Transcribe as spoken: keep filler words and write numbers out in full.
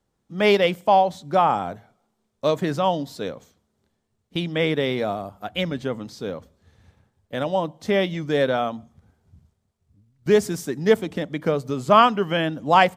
made a false god of his own self. He made a uh, an image of himself. And I want to tell you that um, this is significant because the Zondervan Life